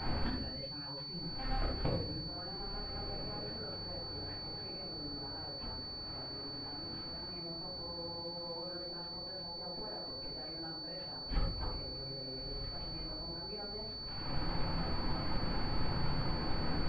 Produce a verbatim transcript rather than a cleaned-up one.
la de San Agustín.